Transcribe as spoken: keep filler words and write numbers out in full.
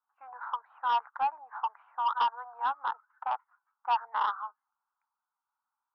une fonction alcool, une fonction ammonium ternaire.